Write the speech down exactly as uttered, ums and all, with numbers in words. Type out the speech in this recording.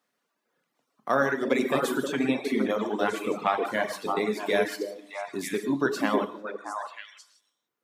All right, everybody, thanks for tuning in to Notable Nashville Podcast. Today's guest is the uber talent